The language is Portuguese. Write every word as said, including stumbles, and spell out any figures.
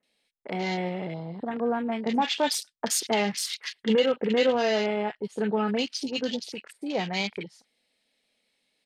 Eh, é Estrangulamento. morte as as é, primeiro primeiro, eh, estrangulamento seguido de asfixia, né, que eles